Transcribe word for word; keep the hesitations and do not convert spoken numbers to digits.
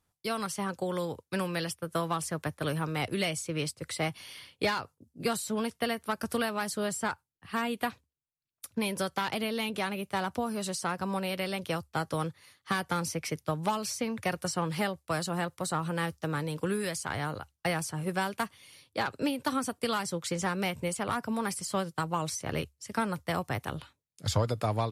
Joonas, sehän kuuluu minun mielestä tuo valssiopettelu ihan meidän yleissivistykseen. Ja jos suunnittelet vaikka tulevaisuudessa häitä, niin tota, edelleenkin ainakin täällä pohjoisessa aika moni edelleenkin ottaa tuon häätanssiksi tuon valssin. Kerta se on helppo ja se on helppo saada näyttämään niin kuin lyhyessä ajalla, ajassa hyvältä. Ja mihin tahansa tilaisuuksiin sä meet, niin siellä aika monesti soitetaan valssia, eli se kannattaa opetella. Soitetaan val-